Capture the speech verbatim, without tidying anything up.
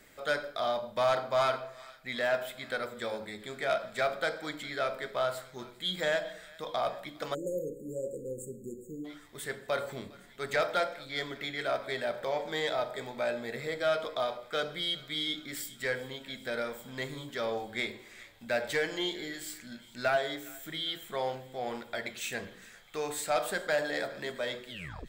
तक आप बार बार रिलैप्स की तरफ जाओगे, क्योंकि जब तक कोई चीज़ आपके पास होती है तो आपकी तमन्ना होती है कि मैं उसे देखूं, उसे परखूं। तो जब तक ये मटेरियल आपके लैपटॉप में, आपके मोबाइल में रहेगा तो आप कभी भी इस जर्नी की तरफ नहीं जाओगे। The journey is life free from porn addiction. तो सबसे पहले अपने भाई की